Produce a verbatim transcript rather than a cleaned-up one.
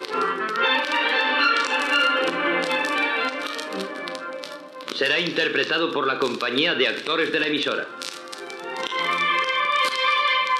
Será interpretado por la compañía de actores de la emisora.